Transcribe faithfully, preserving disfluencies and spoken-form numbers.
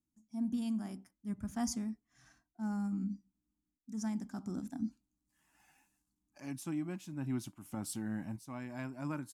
him being like their professor, um, designed a couple of them. And so you mentioned that he was a professor, and so I, I, I let it